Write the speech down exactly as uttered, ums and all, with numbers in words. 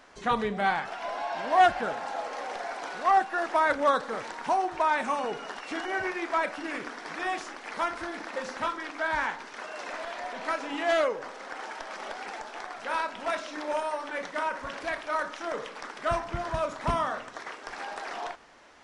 Coming back. Worker. Worker by worker. Home by home. Community by community. This country is coming back because of you. God bless you all, and may God protect our troops. Go build those cars.